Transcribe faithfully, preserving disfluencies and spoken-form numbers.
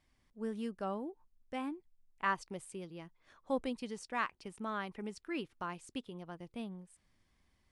"Will you go, Ben?" asked Miss Celia, hoping to distract his mind from his grief by speaking of other things.